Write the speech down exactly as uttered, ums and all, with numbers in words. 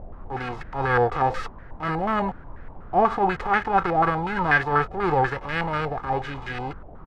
for these other tests. And then, also, we talked about the autoimmune labs. There were three. There was the A N A, the I G G,